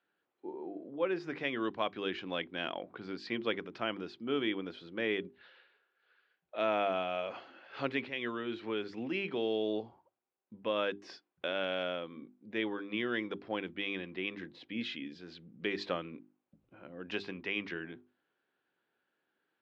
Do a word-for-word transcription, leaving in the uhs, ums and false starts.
what is the kangaroo population like now? Because it seems like at the time of this movie, when this was made, uh, hunting kangaroos was legal, but um, they were nearing the point of being an endangered species, is based on, uh, or just endangered.